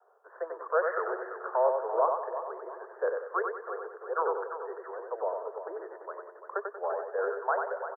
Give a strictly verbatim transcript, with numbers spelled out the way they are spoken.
The same pressure which has caused the rock to cleave has set free mineral constituents along the cleavage plane to crystallize there as mica.